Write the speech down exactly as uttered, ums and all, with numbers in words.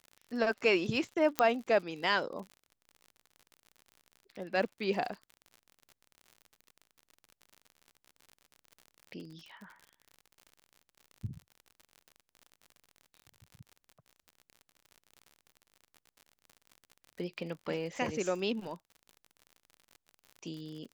Lo que dijiste va encaminado. El dar pija. Pija. Pero es que no puede ser. Casi lo mismo. Ti...